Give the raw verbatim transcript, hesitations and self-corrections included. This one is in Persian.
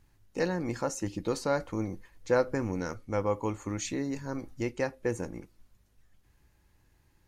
دلم میخواست یکی دو ساعت تو اون جو بمونم و با گل فروشی هم یه گپ بزنیم.